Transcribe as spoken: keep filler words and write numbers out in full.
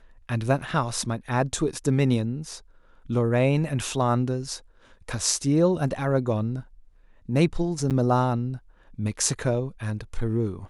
and that house might add to its dominions Lorraine and Flanders, Castile and Aragon, Naples and Milan, Mexico and Peru.